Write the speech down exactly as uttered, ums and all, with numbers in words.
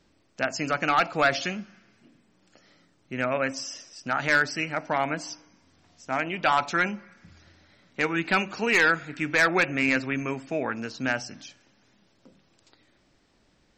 That seems like an odd question. You know, it's, it's not heresy, I promise. It's not a new doctrine. It will become clear if you bear with me as we move forward in this message.